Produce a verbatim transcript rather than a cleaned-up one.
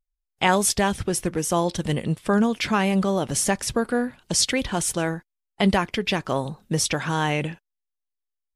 Al's death was the result of an infernal triangle of a sex worker, a street hustler, and Doctor Jekyll, Mister Hyde.